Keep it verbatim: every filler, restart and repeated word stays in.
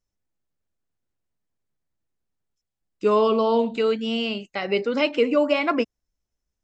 Chưa luôn, chưa nha. Tại vì tôi thấy kiểu yoga nó bị